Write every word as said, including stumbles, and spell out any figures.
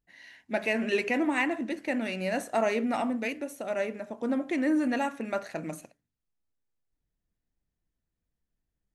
ما كان اللي كانوا معانا في البيت كانوا يعني ناس قرايبنا اه من بعيد، بس قرايبنا، فكنا ممكن ننزل نلعب في المدخل مثلا.